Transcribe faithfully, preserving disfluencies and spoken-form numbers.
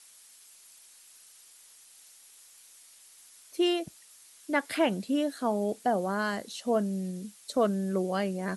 ที่นักแข่งที่เขาแบบว่าชนชนรั้วอย่างเงี้ย